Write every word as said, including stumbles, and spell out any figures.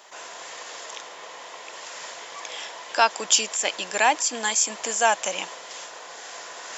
как учиться играть на синтезаторе